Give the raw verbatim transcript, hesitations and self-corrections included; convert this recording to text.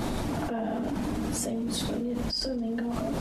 Uh, same swing it, swimming goal.